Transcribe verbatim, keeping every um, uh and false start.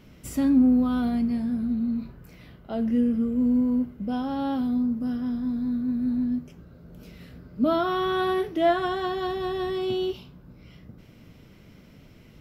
Sangwanang agrubawbat maday